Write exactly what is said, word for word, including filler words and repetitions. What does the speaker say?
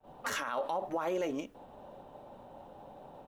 ขาวออฟไวท์อะไรอย่างนี้